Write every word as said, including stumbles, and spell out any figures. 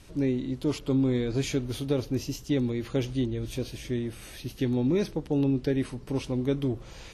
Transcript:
И то, что мы за счет государственной системы и вхождения, вот сейчас еще и в систему ОМС по полному тарифу в прошлом году,